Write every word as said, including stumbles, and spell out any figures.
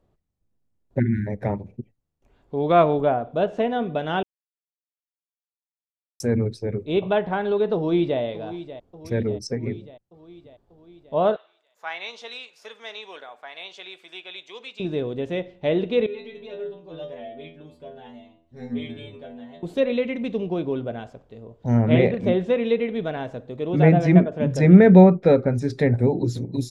करना है काम। होगा होगा, बस है ना, बना। जरूर एक जरूर। बार ठान लोगे तो हो ही जाएगा, हो ही जाए हो ही जरूर, जाए हो सही ही जाए हो ही जाए हो ही जाए। और फाइनेंशियली सिर्फ मैं नहीं बोल रहा हूँ, फाइनेंशियली फिजिकली जो भी चीज़ें हो, जैसे हेल्थ के रिलेटेड भी अगर तुमको लग रहा है वेट लूज करना है, है। वेट गेन करना है, उससे रिलेटेड भी तुम कोई गोल बना सकते हो। हाँ, मैं हेल्थ हेल्थ से रिलेटेड भी बना सकते हो कि रोज मैं आधा जिम घंटा कसरत जिम करनी में है। बहुत कंसिस्टेंट हूँ उस उस